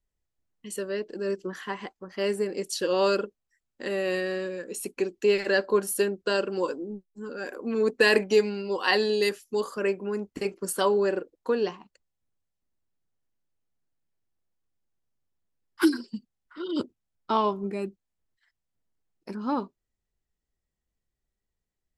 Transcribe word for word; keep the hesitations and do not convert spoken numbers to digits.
حسابات، إدارة مخا- مخازن، اتش ار، سكرتيرة، كول سنتر، م- مترجم، مؤلف، مخرج، منتج، مصور، كل حاجة. اه بجد. ارهاق.